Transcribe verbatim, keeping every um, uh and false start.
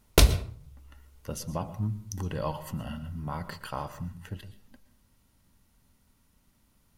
Das Wappen wurde auch von einem Markgrafen verliehen.